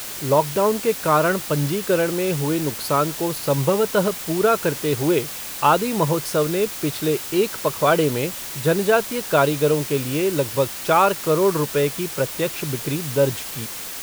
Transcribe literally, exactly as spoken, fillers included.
Lockdown के कारण पंजीकरण में हुए नुकसान को संभवतः पूरा करते हुए आदि महोत्सव ने पिछले एक पखवाड़े में जनजातीय कारीगरों के लिए लगभग चार करोड़ रुपये की प्रत्यक्ष बिक्री दर्ज की।